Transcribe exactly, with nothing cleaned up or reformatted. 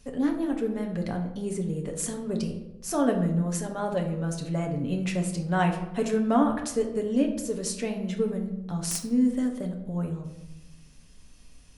But Lanyard remembered uneasily that somebody, Solomon or some other who must have led an interesting life, had remarked that the lips of a strange woman are smoother than oil.